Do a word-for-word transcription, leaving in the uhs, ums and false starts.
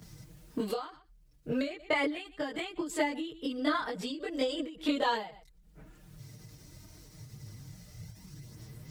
वाह, में पैह्लें कदें कुसै गी इन्ना अजीब नेईं दिक्खे दा ऐ!